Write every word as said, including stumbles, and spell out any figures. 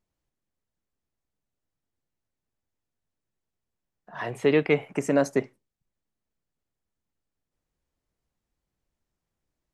Ah, ¿en serio qué, qué cenaste?